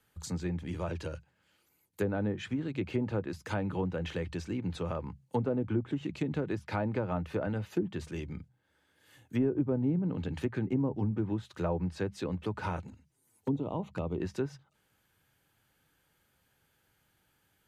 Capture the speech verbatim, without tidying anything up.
sind wie Walter. Denn eine schwierige Kindheit ist kein Grund, ein schlechtes Leben zu haben. Und eine glückliche Kindheit ist kein Garant für ein erfülltes Leben. Wir übernehmen und entwickeln immer unbewusst Glaubenssätze und Blockaden. Unsere Aufgabe ist es,